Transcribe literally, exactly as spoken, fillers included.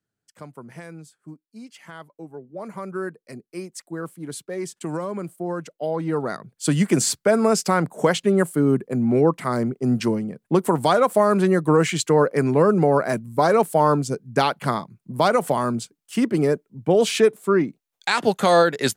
come from hens who each have over one hundred eight square feet of space to roam and forage all year round. So you can spend less time questioning your food and more time enjoying it. Look for Vital Farms in your grocery store and learn more at vital farms dot com. Vital Farms, keeping it bullshit free. Apple Card is